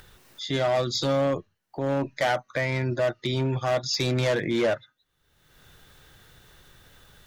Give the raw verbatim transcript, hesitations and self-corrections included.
She also co-captained the team her senior year.